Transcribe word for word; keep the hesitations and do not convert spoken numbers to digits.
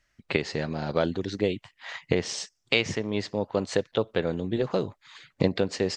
que se llama Baldur's Gate, es ese mismo concepto, pero en un videojuego. Entonces,